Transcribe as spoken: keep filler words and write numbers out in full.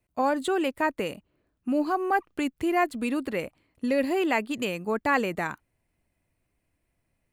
ᱚᱨᱡᱚ ᱞᱮᱠᱟᱛᱮ, ᱢᱩᱦᱚᱢᱢᱚᱫᱽ ᱯᱨᱤᱛᱷᱤᱨᱟᱡᱽ ᱵᱤᱨᱩᱫᱷ ᱨᱮ ᱞᱟᱹᱲᱦᱟᱹᱭ ᱞᱟᱹᱜᱤᱫ ᱮ ᱜᱚᱴᱟ ᱞᱮᱫᱟ ᱾